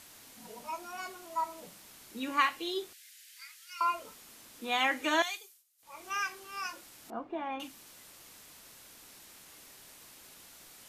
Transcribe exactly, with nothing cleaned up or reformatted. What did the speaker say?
You happy? Yeah, good? Okay.